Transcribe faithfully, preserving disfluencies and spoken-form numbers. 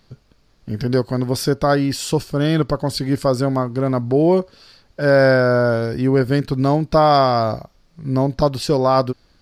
Entendeu? Quando você tá aí sofrendo para conseguir fazer uma grana boa é, e o evento não tá, não tá do seu lado